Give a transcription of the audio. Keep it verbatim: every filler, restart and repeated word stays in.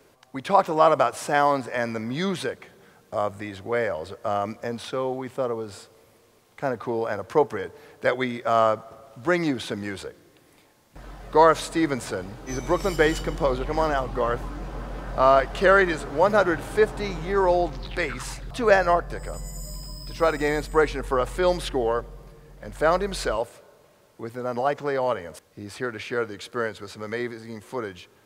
We talked a lot about sounds and the music of these whales, um, and so we thought it was kind of cool and appropriate that we uh, bring you some music. Garth Stevenson, he's a Brooklyn-based composer. Come on out, Garth. Uh, carried his one hundred fifty year old bass to Antarctica to try to gain inspiration for a film score, and found himself with an unlikely audience. He's here to share the experience with some amazing footage